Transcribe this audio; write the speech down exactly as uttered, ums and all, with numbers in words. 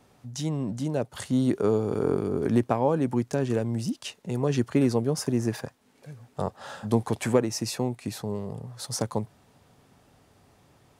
Dean, Dean a pris euh, les paroles, les bruitages et la musique, et moi j'ai pris les ambiances et les effets. Hein. Donc quand tu vois les sessions qui sont cent cinquante